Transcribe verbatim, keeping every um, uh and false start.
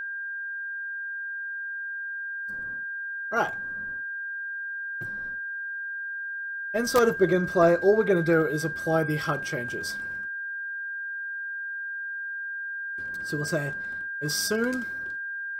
Alright. Inside of begin play, all we're going to do is apply the H U D changes. So we'll say, as soon